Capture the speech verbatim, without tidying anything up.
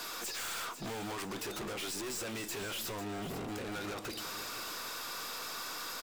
Ну, может быть, это даже здесь заметили, что он иногда такие